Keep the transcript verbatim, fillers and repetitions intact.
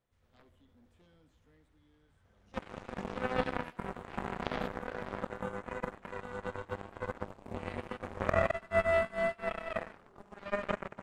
How we keep in tune, strings we use.